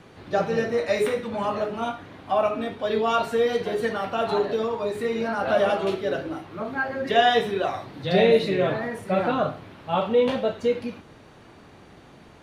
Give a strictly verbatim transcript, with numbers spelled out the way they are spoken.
जाते जाते ऐसे ही तुम वहाँ रखना और अपने परिवार से जैसे नाता जोड़ते हो वैसे ही नाता यहाँ जोड़ के रखना। जय श्री राम। जय श्री राम। काका आपने ना बच्चे की